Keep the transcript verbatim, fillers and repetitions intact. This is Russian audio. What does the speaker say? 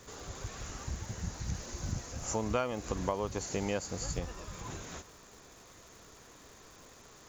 фундамент под болотистой местности